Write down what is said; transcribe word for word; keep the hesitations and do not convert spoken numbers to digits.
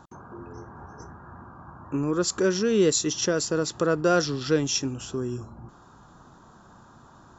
Ну расскажи я сейчас распродажу женщину свою